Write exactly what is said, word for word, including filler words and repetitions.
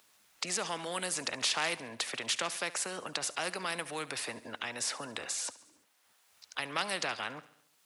Diese Hormone sind entscheidend für den Stoffwechsel und das allgemeine Wohlbefinden eines Hundes. Ein Mangel daran